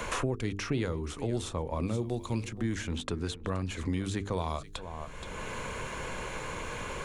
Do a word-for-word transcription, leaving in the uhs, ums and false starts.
Forte trios also are noble contributions to this branch of musical art.